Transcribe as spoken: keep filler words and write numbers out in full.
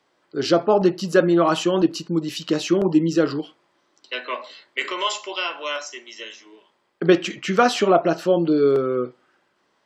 j'apporte des petites améliorations, des petites modifications ou des mises à jour. D'accord. Mais comment je pourrais avoir ces mises à jour? Eh ben, tu, tu vas sur la plateforme de,